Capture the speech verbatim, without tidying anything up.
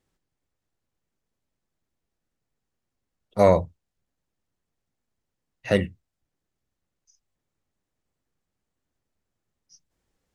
اه. حلو.